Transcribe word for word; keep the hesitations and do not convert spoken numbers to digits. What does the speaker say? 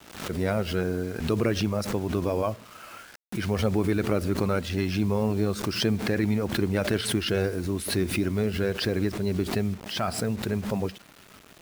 dnia, że dobra zima spowodowała, iż można było wiele prac wykonać zimą, w związku z czym termin, o którym ja też słyszę z ust firmy, że czerwiec powinien być tym czasem, którym pomość